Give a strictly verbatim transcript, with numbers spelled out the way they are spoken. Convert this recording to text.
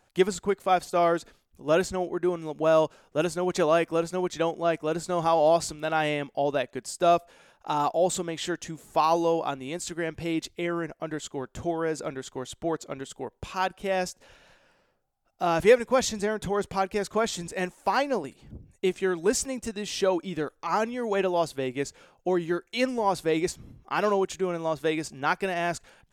Give us a quick five stars. Let us know what we're doing well. Let us know what you like. Let us know what you don't like. Let us know how awesome that I am, all that good stuff. Uh, also, make sure to follow on the Instagram page, Aaron underscore Torres underscore sports underscore podcast. Uh, if you have any questions, Aaron Torres podcast questions. And finally, if you're listening to this show either on your way to Las Vegas or you're in Las Vegas, I don't know what you're doing in Las Vegas, not going to ask.